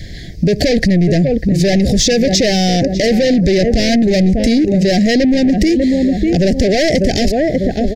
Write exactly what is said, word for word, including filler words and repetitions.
בכל קנה מידה. ואני חושבת שהאבל ביפן הוא אמיתי וההלם הוא אמיתי, אבל אתה רואה את האף